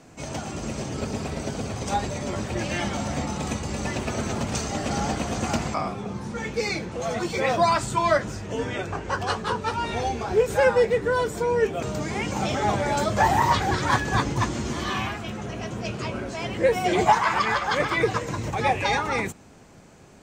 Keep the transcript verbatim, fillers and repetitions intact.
Frankie! We can cross swords! Oh my He God. said we can cross swords! We're in Halo World! I got aliens!